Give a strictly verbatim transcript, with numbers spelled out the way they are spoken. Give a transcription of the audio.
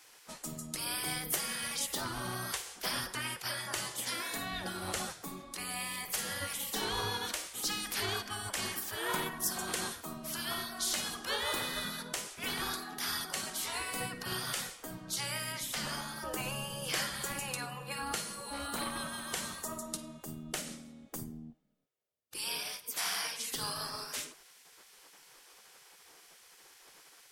别再说他背叛了承诺，别再说是他不该犯错，放手吧，让他过去吧，至少你还拥有我。别再说。